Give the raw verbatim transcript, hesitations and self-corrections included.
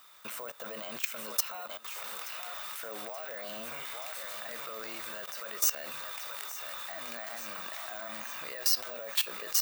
fourth of an inch from the top for watering. I believe that's what it said. And then um, we have some little extra bits